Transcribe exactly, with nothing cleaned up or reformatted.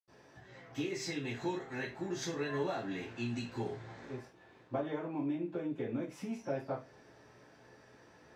que es el mejor recurso renovable, indicó. Va a llegar un momento en que no exista esta